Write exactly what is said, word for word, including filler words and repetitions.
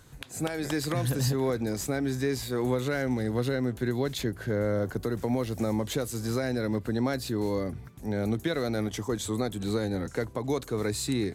С нами здесь Ромста сегодня, с нами здесь уважаемый, уважаемый переводчик, который поможет нам общаться с дизайнером и понимать его. Ну, первое, наверное, что хочется узнать у дизайнера, как погодка в России,